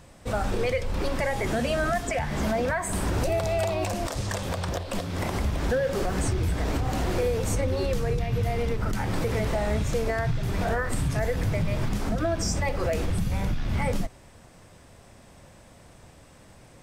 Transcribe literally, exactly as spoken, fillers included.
メルピン空手ドリームマッチが始まります。イエーイ。どういう子が欲しいですかね。えー、一緒に盛り上げられる子が来てくれたら嬉しいなって思います。軽くてね、物落ちしない子がいいですね。はい。